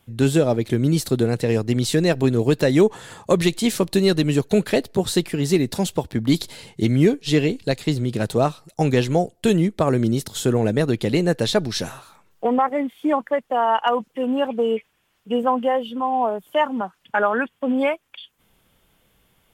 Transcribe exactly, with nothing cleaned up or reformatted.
Deux heures avec le ministre de l'Intérieur démissionnaire Bruno Retailleau. Objectif, obtenir des mesures concrètes pour sécuriser les transports publics et mieux gérer la crise migratoire. Engagement tenu par le ministre selon la maire de Calais, Natacha Bouchard. On a réussi en fait à, à obtenir des, des engagements euh, fermes. Alors le premier,